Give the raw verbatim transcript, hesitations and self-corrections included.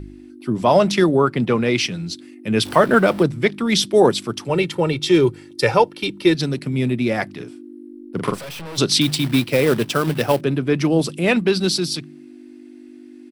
through volunteer work and donations, and has partnered up with Victory Sports for twenty twenty-two to help keep kids in the community active. The professionals at C T B K are determined to help individuals and businesses succeed.